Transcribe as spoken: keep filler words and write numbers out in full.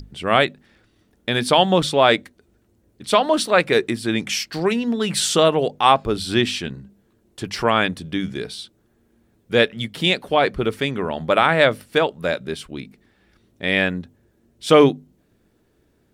right? And it's almost like it's almost like a it's an extremely subtle opposition to trying to do this that you can't quite put a finger on. But I have felt that this week. And so